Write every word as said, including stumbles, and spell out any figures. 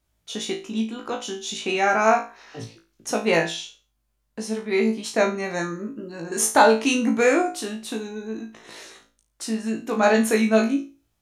Czy się tli tylko, czy, czy się jara? Co wiesz? Zrobiłeś jakiś tam, nie wiem, stalking był? Czy, czy, czy to ma ręce i nogi?